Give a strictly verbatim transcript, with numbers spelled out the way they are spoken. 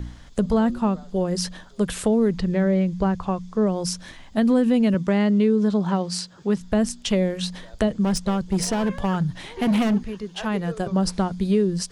The Blackhawk boys looked forward to marrying Blackhawk girls and living in a brand new little house with best chairs that must not be sat upon and hand-painted china that must not be used.